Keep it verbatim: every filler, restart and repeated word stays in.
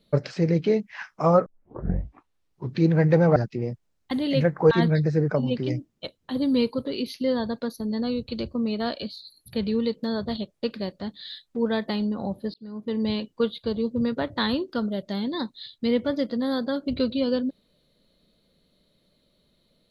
अर्थ से लेके, और वो तीन घंटे में आ जाती है। अरे इनफैक्ट कोई लेकिन तीन आज, घंटे से भी कम होती है। लेकिन अरे मेरे को तो इसलिए ज्यादा पसंद है ना, क्योंकि देखो मेरा शेड्यूल इतना ज्यादा हेक्टिक रहता है। पूरा टाइम मैं ऑफिस में हूँ, फिर मैं कुछ कर रही हूँ, फिर मेरे पास टाइम कम रहता है ना। मेरे पास इतना ज्यादा, फिर क्योंकि अगर मैं